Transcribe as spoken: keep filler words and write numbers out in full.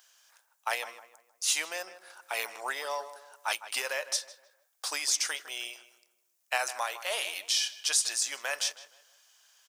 I am human. I am real. I get it. Please treat me as my age, just as you mentioned.